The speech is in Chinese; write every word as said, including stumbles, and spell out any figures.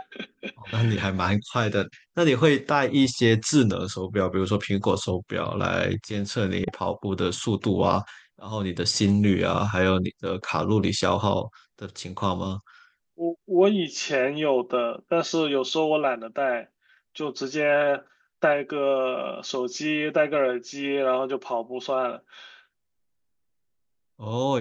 那你还蛮快的。那你会带一些智能手表，比如说苹果手表来监测你跑步的速度啊，然后你的心率啊，还有你的卡路里消耗的情况吗？我我以前有的，但是有时候我懒得带，就直接带个手机，带个耳机，然后就跑步算了。哦，